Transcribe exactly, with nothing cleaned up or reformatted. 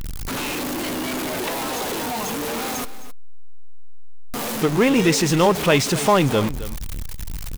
But really this is an odd place to find them.